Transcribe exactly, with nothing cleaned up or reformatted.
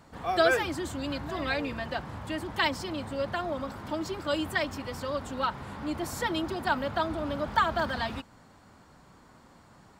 得胜也是属于你众儿女们的。主耶稣，感谢你，主啊！当我们同心合一在一起的时候，主啊，你的圣灵就在我们的当中，能够大大的来运。